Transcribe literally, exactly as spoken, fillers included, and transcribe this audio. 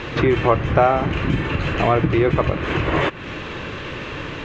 মিষ্টির ভর্তা আমার প্রিয় খাবার।